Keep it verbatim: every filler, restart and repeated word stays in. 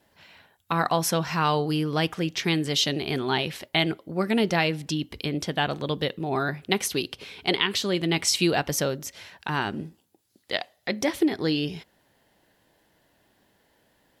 are also how we likely transition in life. And we're going to dive deep into that a little bit more next week. And actually the next few episodes um, definitely